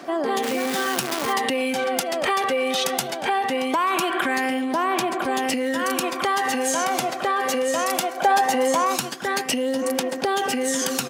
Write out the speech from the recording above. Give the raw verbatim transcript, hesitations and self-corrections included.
Till